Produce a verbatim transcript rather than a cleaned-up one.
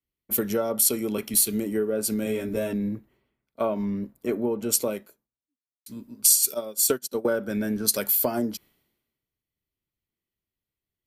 for jobs. So you like you submit your resume, and then um, it will just like uh, search the web and then just like find